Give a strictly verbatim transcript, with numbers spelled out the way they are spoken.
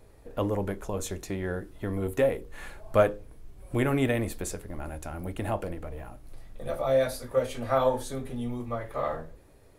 a little bit closer to your, your move date. But we don't need any specific amount of time. We can help anybody out. And if I ask the question, how soon can you move my car?